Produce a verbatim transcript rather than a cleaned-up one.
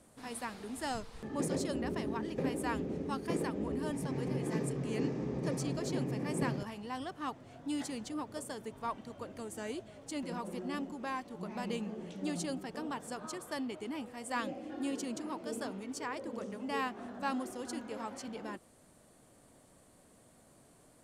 Khai giảng đúng giờ, một số trường đã phải hoãn lịch khai giảng hoặc khai giảng muộn hơn so với thời gian dự kiến. Thậm chí có trường phải khai giảng ở hành lang lớp học như trường Trung học cơ sở Dịch Vọng thuộc quận Cầu Giấy, trường Tiểu học Việt Nam Cuba thuộc quận Ba Đình. Nhiều trường phải căng bạt rộng trước sân để tiến hành khai giảng như trường Trung học cơ sở Nguyễn Trãi thuộc quận Đống Đa và một số trường tiểu học trên địa bàn.